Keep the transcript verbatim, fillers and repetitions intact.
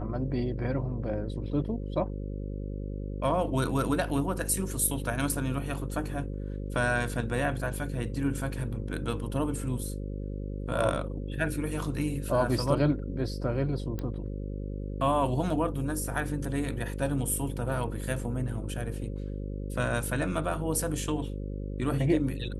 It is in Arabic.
عمال بيبهرهم بسلطته، صح؟ اه و- و- ولا وهو تأثيره في السلطة، يعني مثلا يروح ياخد فاكهة، ف... فالبياع بتاع الفاكهة يديله الفاكهة ب... ب... بتراب الفلوس، اه فمش عارف يروح ياخد ايه، ف... اه بيستغل فبرضه بيستغل سلطته. اه. وهم برضه الناس عارف انت ليه بيحترموا السلطة بقى وبيخافوا منها ومش عارف ايه. ف... فلما بقى هو ساب الشغل يروح نجح. يجيب